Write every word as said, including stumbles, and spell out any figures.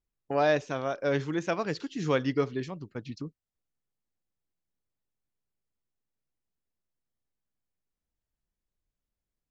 Ouais, ça va. Euh, je voulais savoir, est-ce que tu joues à League of Legends ou pas du tout?